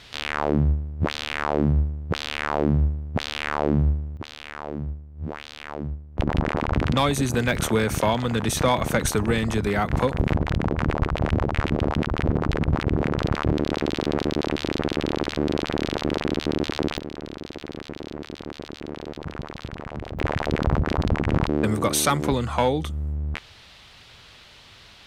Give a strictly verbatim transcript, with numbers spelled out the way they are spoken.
Noise is the next waveform, and the distort affects the range of the output. Then we've got sample and hold.